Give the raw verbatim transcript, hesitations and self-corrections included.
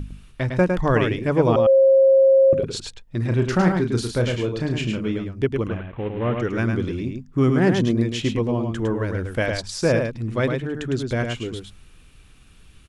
At that party, Evelyn noticed and had attracted the special attention of a young diplomat called Roger Lambelie, who, imagining that she belonged to a rather fast set, invited her to his bachelor's